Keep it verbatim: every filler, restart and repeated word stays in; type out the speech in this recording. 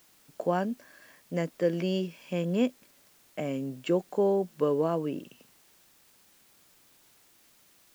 Kwang Natalie Hennedige and Djoko